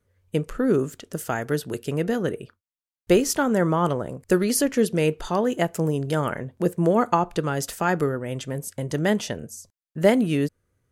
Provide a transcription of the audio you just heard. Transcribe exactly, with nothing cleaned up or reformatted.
improved the fiber's wicking ability. Based on their modeling, the researchers made polyethylene yarn with more optimized fiber arrangements and dimensions, then used